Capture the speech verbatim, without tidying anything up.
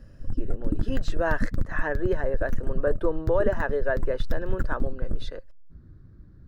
گیرمون. هیچ وقت تحری حقیقتمون و دنبال حقیقت گشتنمون تموم نمیشه.